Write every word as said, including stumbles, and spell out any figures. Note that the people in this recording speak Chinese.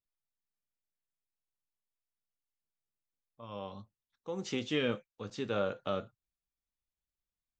哦，宫崎骏，我记得呃